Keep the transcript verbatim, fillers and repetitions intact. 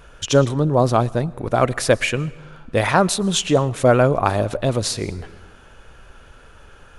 This gentleman was, I think, without exception, the handsomest young fellow I have ever seen.